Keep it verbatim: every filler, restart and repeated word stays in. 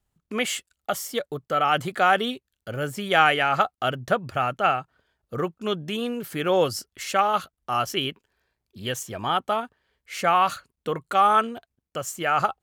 इल्तुत्मिश् अस्य उत्तराधिकारी रज़ियायाः अर्धभ्राता रुक्नुद्दीन् फिरोज़ शाह् आसीत्, यस्य माता शाह् तुर्कान् तस्याः